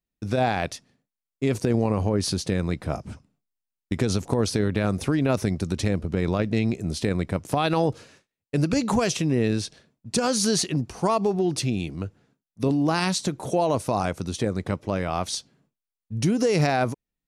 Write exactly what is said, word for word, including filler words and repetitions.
that if they want to hoist the Stanley Cup. Because, of course, they were down three nothing to the Tampa Bay Lightning in the Stanley Cup final. And the big question is, does this improbable team, the last to qualify for the Stanley Cup playoffs, do they have